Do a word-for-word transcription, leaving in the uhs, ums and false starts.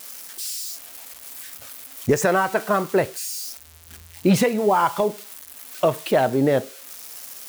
The Sanata complex is a walkout of cabinet